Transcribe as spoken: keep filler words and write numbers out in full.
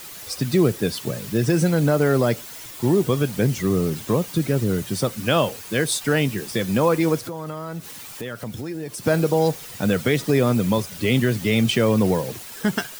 is to do it this way. This isn't another, like, group of adventurers brought together to something. No, they're strangers. They have no idea what's going on. They are completely expendable, and they're basically on the most dangerous game show in the world.